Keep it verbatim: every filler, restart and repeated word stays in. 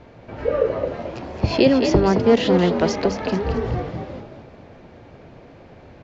фильм самоотверженные поступки